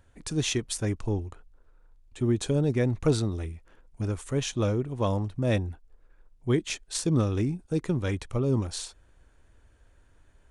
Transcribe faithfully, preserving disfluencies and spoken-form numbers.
to the ships they pulled, to return again presently with a fresh load of armed men, which similarly they conveyed to Palomas.